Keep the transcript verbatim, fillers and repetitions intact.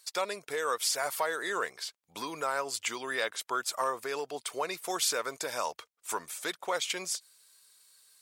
Stunning pair of sapphire earrings. Blue Nile's jewelry experts are available twenty-four seven to help. From fit questions